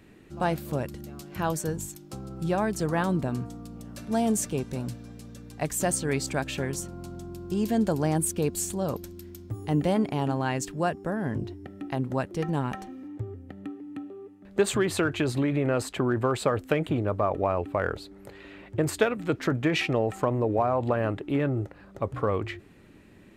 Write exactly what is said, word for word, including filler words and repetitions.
by foot, houses, yards around them, landscaping, accessory structures, even the landscape slope, and then analyzed what burned and what did not. This research is leading us to reverse our thinking about wildfires. Instead of the traditional from the wildland in approach,